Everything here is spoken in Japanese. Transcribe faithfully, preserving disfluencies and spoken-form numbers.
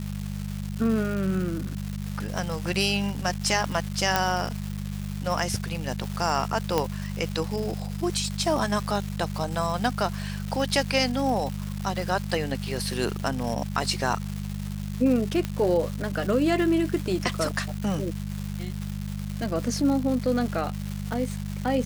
うん。ぐあの、グリーン抹茶、抹茶のアイスクリームだとか、あと、えっと、ほう、ほうじ茶はなかったかな。なんか、紅茶系の、あれがあったような気がする。あの、味が。うん、結構、なんかロイヤルミルクティーとあ、か、そっか。うん。うんね。なんか私も本当なんか、アイス、アイ